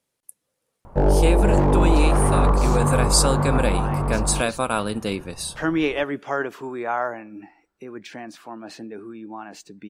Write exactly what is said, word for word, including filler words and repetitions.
Llyfr dwyieithog yw Y Ddresel Gymreig gan Trefor Alun Davies. Permeate every part of who we are and it would transform us into who you want us to be.